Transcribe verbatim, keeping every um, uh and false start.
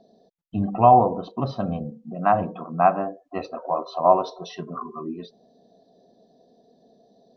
Inclou el desplaçament d'anada i tornada des de qualsevol estació de Rodalies.